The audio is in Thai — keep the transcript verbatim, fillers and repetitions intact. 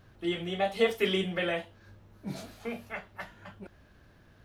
ทีมนี้แม่เทพศิรินไปเลย